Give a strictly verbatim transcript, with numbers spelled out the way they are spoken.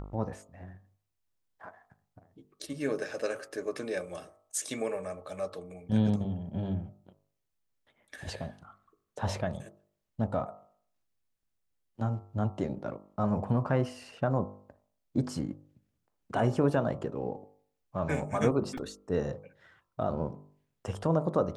そうですね。はいはい。企業で働くということには、まあ、つきものなのかなと思うんだけど。うんうん。確かにな。確かに。なんか、なん、なんて言うんだろう。あの、この会社の一代表じゃないけど、あの、窓口として、あの、適当なことはでき